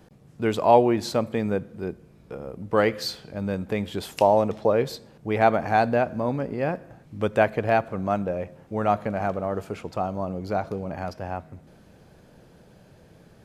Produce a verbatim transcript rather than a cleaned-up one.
There's always something that, that uh, breaks and then things just fall into place. We haven't had that moment yet, but that could happen Monday. We're not going to have an artificial timeline of exactly when it has to happen.